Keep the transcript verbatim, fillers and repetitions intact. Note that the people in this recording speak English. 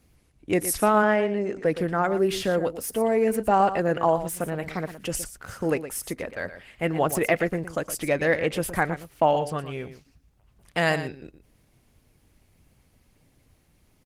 it's fine, like you're not really sure what the story is about, and then all of a sudden it kind of just clicks together. And once it, everything clicks together, it just kind of falls on you. And